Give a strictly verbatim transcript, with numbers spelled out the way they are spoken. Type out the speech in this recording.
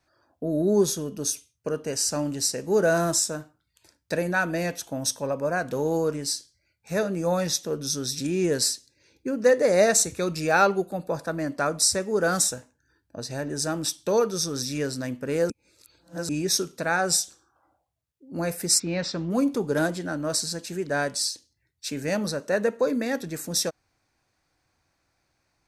o uso dos proteção de segurança, treinamentos com os colaboradores, reuniões todos os dias e o D D S, que é o Diálogo Comportamental de Segurança. Nós realizamos todos os dias na empresa e isso traz uma eficiência muito grande nas nossas atividades. Tivemos até depoimento de funcionários